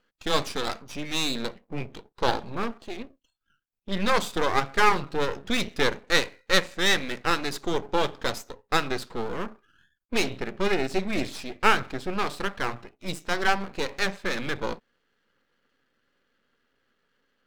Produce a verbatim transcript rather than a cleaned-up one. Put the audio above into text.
chiocciola gmail punto com. Sì. Il nostro account Twitter è fm underscore podcast underscore, mentre potete seguirci anche sul nostro account Instagram che è fm podcast.